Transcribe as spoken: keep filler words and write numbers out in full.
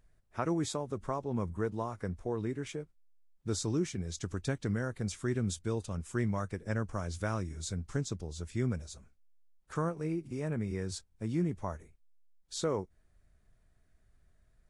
How do we solve the problem of gridlock and poor leadership? The solution is to protect Americans' freedoms built on free market enterprise values and principles of humanism. Currently, the enemy is a uniparty. So,